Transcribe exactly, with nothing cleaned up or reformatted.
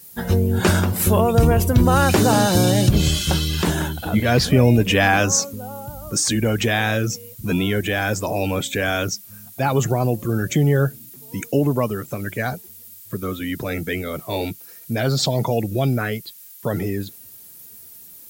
For the rest of my life. You guys feeling the jazz? The pseudo jazz? The neo jazz? The almost jazz? That was Ronald Bruner Junior, the older brother of Thundercat, for those of you playing bingo at home. And that is a song called One Night from his